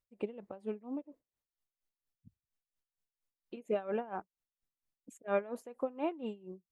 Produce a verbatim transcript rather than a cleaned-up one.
Si quiere le paso el número y se habla se habla usted con él y